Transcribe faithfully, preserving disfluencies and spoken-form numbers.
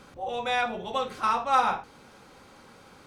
พ่อแม่ผมก็บังคับอ่ะ